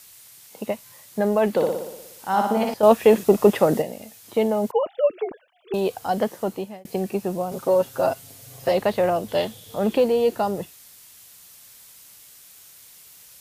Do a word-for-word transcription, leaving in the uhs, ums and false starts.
ठीक है। नंबर दो, आपने सॉफ्ट ड्रिंक्स बिल्कुल छोड़ देने हैं। जिन लोगों की आदत होती है, जिनकी ज़ुबान को उसका जायका चढ़ा होता है, उनके लिए ये काम